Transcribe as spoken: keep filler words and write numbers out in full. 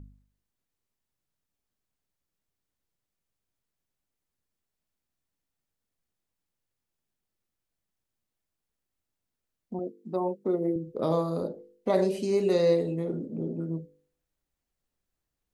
Oui, donc euh, euh, planifier le, le, le, le-